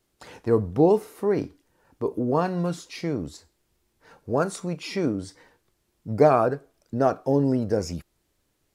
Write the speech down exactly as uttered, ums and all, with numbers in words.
They are both free, but one must choose. Once we choose, God, not only does He